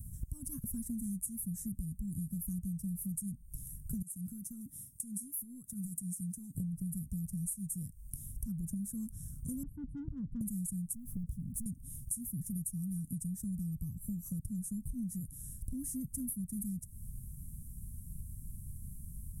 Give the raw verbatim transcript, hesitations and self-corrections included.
爆炸发生在基辅市北部一个发电站附近。克里琴科称，紧急服务正在进行中，我们正在调查细节。他补充说，俄罗斯军队正在向基辅挺进，基辅市的桥梁已经受到了保护和特殊控制，同时政府正在